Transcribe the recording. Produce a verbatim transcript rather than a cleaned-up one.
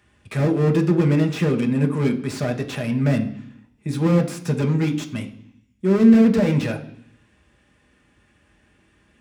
Iko ordered the women and children in a group beside the chained men. His words to them reached me. "You're in no danger."